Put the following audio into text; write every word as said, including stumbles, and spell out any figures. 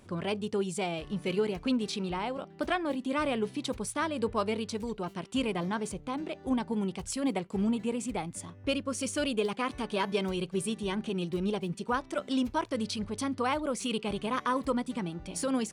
con reddito I S E E inferiore a quindicimila euro potranno ritirare all'ufficio postale dopo aver ricevuto a partire dal nove settembre una comunicazione dal comune di residenza. Per i possessori della carta che abbiano i requisiti anche nel duemilaventiquattro, l'importo di cinquecento euro si ricaricherà automaticamente. Sono